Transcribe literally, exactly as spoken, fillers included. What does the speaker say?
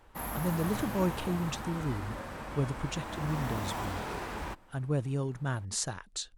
And then the little boy came into the room where the projecting windows were, and where the old man sat.